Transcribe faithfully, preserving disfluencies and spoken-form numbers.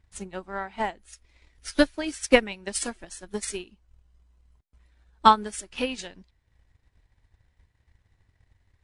passing over our heads, swiftly skimming the surface of the sea. On this occasion,